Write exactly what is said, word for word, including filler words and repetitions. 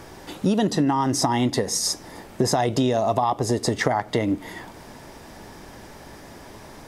Even to non-scientists, this idea of opposites attracting